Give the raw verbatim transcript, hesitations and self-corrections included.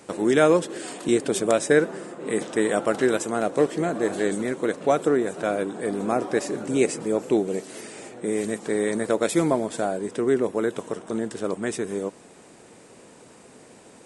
jubilados, y esto se va a hacer este, a partir de la semana próxima, desde el miércoles cuatro y hasta el, el martes diez de octubre. En, este, en esta ocasión vamos a distribuir los boletos correspondientes a los meses de octubre.